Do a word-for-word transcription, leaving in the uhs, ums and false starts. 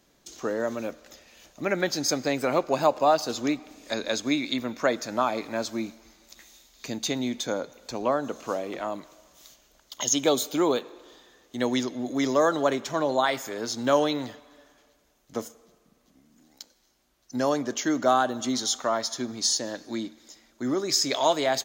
prayer. I'm going to I'm going to mention some things that I hope will help us as we as we even pray tonight, and as we continue to to learn to pray. Um, as he goes through it, you know, we we learn what eternal life is, knowing the knowing the true God and Jesus Christ, whom He sent. We we really see all the aspects